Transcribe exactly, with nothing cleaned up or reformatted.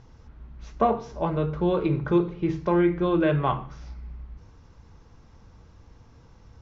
Stops on the tour include historical landmarks